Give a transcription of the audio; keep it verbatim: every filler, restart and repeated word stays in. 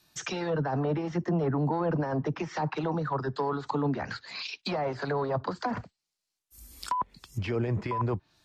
que de verdad merece tener un gobernante que saque lo mejor de todos los colombianos. Y a eso le voy a apostar. Yo le entiendo